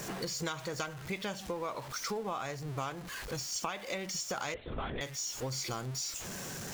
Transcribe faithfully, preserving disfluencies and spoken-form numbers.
ist nach der Sankt Petersburger Oktobereisenbahn das zweitälteste Eisenbahnnetz Russlands.